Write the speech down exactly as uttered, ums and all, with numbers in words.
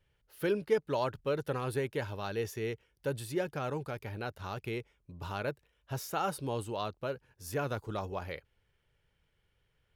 Film کے plot پر تنازعہ کے حوالے سے تجزیہ کاروں کا کہنا تھا کہ بھارت حساس موضوعات پر زیادہ کھلا ہوا ہے۔